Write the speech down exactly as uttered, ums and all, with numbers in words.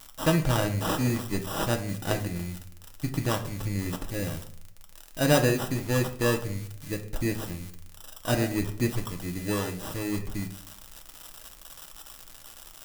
Sometimes food just sudden agony, you could not continue to care. At others, it was very certain, yet piercing, uttered with difficulty the very soul of